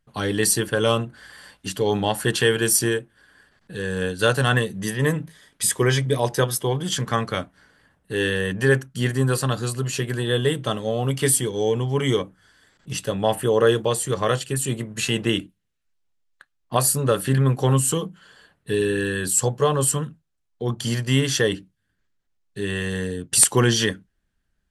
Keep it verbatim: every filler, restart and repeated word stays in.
Ailesi falan, işte o mafya çevresi. Ee, zaten hani dizinin psikolojik bir altyapısı da olduğu için kanka, e, direkt girdiğinde sana hızlı bir şekilde ilerleyip de hani o onu kesiyor, o onu vuruyor. İşte mafya orayı basıyor, haraç kesiyor gibi bir şey değil. Aslında filmin konusu, e, Sopranos'un o girdiği şey, e, psikoloji.